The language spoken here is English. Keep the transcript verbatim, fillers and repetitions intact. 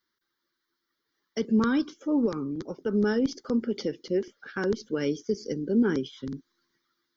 It made for one of the most competitive host races in the nation.